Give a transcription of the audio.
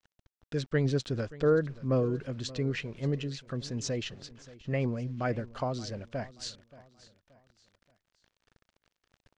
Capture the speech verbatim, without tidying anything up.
This brings us to the third mode of distinguishing images from sensations, namely by their causes and effects.